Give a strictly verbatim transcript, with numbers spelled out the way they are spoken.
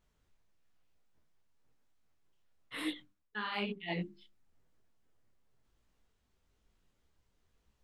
Ai, ai.